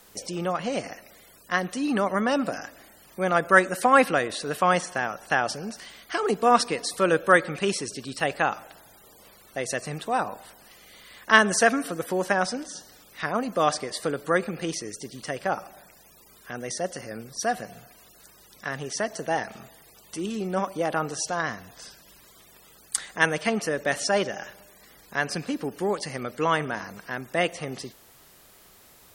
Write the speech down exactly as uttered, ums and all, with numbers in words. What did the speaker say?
do you not hear? And do you not remember when I broke the five loaves for the five thousand? How many baskets full of broken pieces did you take up?" They said to him, twelve. "And the seven for the four thousand? How many baskets full of broken pieces did you take up?" And they said to him, seven. And he said to them, "Do you not yet understand?" And they came to Bethsaida, and some people brought to him a blind man and begged him to